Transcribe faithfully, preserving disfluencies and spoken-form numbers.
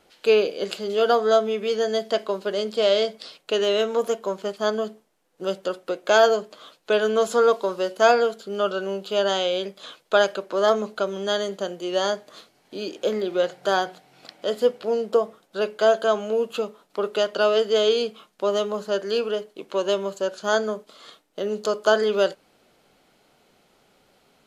que el Señor habló a mi vida en esta conferencia es que debemos de confesar nuestros pecados, pero no solo confesarlos, sino renunciar a Él para que podamos caminar en santidad y en libertad. Ese punto recalca mucho porque a través de ahí podemos ser libres y podemos ser sanos en total libertad.